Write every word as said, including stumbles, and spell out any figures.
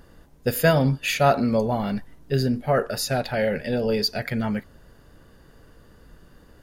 The film, shot in Milan, is in part a satire on Italy's economic.